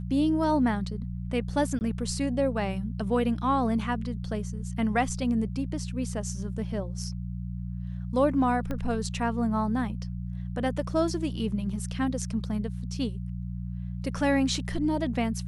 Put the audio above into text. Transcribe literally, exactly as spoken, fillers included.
Being well-mounted, they pleasantly pursued their way, avoiding all inhabited places and resting in the deepest recesses of the hills. Lord Mar proposed traveling all night, but at the close of the evening his countess complained of fatigue, declaring she could not advance